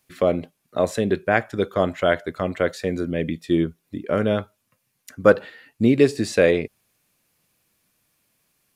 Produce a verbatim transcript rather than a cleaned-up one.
fund. I'll send it back to the contract. The contract sends it maybe to the owner. But needless to say,